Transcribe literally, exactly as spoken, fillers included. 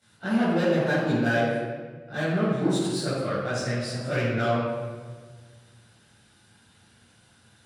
I have led a happy life. I am not used to suffer as I am suffering now.